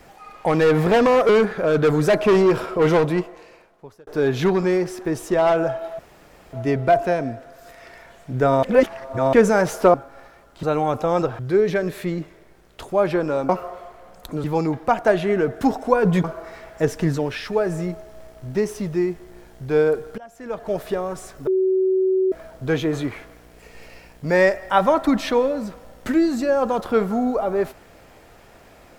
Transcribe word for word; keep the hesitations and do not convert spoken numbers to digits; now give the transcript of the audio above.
On est vraiment heureux de vous accueillir aujourd'hui pour cette journée spéciale des baptêmes. Dans quelques instants, nous allons entendre deux jeunes filles, trois jeunes hommes qui vont nous partager le pourquoi du est-ce qu'ils ont choisi, décidé de placer leur confiance dans de Jésus. Mais avant toute chose, plusieurs d'entre vous avaient